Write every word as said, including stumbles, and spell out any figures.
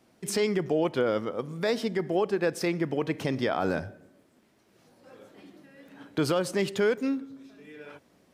Die zehn Gebote. Welche Gebote der zehn Gebote kennt ihr alle? Du sollst nicht töten?